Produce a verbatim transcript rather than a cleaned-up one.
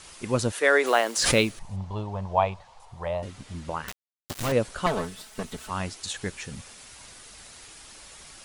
It was a fairy landscape in blue and white, red and black, a play of colors that defies description.